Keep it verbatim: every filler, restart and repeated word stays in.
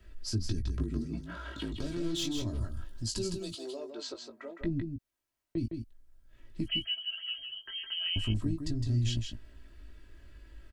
said Dick brutally. "You're better as you are. Instead of making love to some drunken beat, he from great temptation.